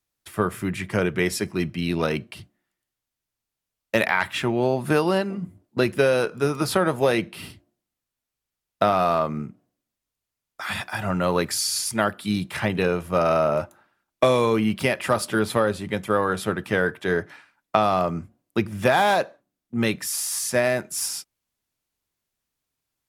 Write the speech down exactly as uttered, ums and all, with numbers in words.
for Fujiko to basically be like an actual villain, like the the the sort of like um I, I don't know, like snarky kind of uh oh, you can't trust her as far as you can throw her sort of character. Um like that makes sense